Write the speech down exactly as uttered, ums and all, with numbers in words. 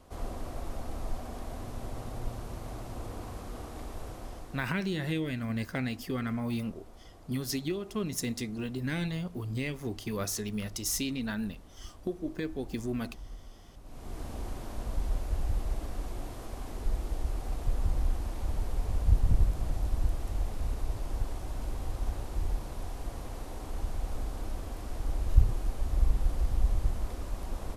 Na hali ya hewa inaonekana ikiwa na mawingu. Nyuzi joto ni sentigredi nane, unyevu ukiwa asilimia tisini na nne, huku upepo ukivuma.